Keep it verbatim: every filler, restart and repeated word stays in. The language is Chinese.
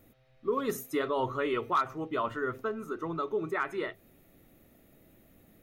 Lewis 结构可以画出表示分子中的共价键。